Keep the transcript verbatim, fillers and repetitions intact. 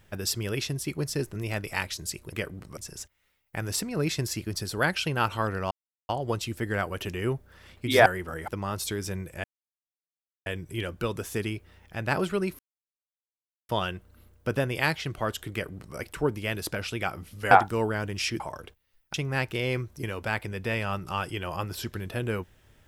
the simulation sequences, then they had the action sequences. And the simulation sequences were actually not hard at all once you figured out what to do. You just yeah. very, very hard. The monsters and, and, and, you know, build the city. And that was really fun. But then the action parts could get, like, toward the end especially, got very yeah. to go around and shoot hard. Watching that game, you know, back in the day on, uh, you know, on the Super Nintendo,